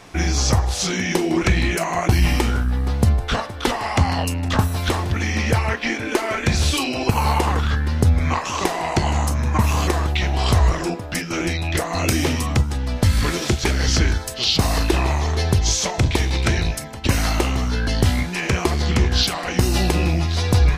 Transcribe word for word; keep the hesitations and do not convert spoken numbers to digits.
Realizaciju reali, kakav, kakav plijagilari suah, naha, naha kim harupin ringali, plus десять жака, сам kim дымке, не отключают